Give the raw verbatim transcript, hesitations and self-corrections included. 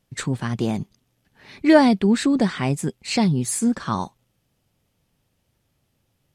出发点：热爱读书的孩子善于思考。